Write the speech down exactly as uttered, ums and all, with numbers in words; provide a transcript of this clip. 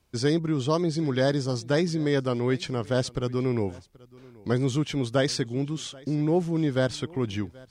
dezembro e os homens e mulheres às dez e meia da noite na véspera do Ano Novo. Mas nos últimos dez segundos, um novo universo eclodiu.